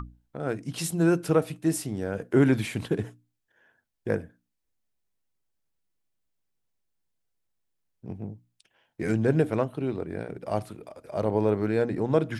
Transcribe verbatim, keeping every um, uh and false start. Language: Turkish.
Ha, ikisinde de trafiktesin ya. Öyle düşün. Yani. Hı hı. Ya önlerine falan kırıyorlar ya. Artık arabaları böyle yani onlar